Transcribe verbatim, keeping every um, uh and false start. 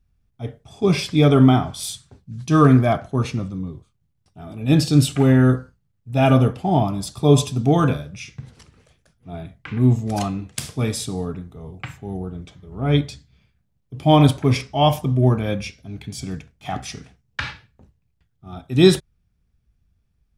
I push the other mouse during that portion of the move. Now, in an instance where that other pawn is close to the board edge, I move one, play sword, and go forward and to the right. The pawn is pushed off the board edge and considered captured. Uh, it is